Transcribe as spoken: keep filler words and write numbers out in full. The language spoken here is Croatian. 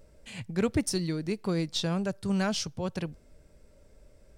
grupicu ljudi koji će onda tu našu potrebu